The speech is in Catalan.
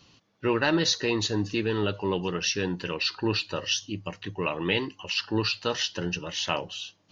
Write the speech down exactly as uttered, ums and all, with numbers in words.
Programes que incentiven la col·laboració entre els clústers i particularment els clústers transversals.